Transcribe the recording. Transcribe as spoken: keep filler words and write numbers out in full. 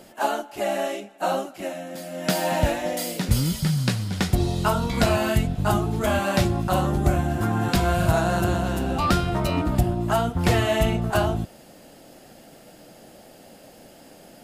Okay, okay. Alright, alright, alright. Okay, okay.